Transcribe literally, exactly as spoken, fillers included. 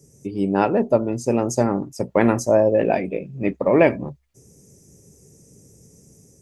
originales también se lanzan, se pueden lanzar desde el aire, no hay problema.